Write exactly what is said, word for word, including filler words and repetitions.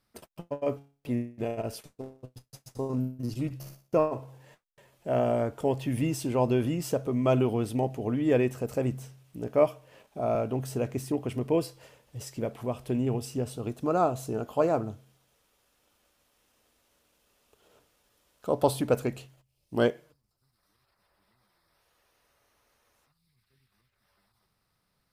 puis il a soixante-dix-huit ans. Euh, quand tu vis ce genre de vie, ça peut malheureusement pour lui aller très très vite. D'accord ? euh, Donc c'est la question que je me pose. Est-ce qu'il va pouvoir tenir aussi à ce rythme-là? C'est incroyable. Qu'en penses-tu, Patrick? Ouais.